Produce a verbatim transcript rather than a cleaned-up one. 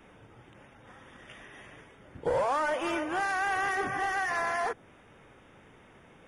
وإذا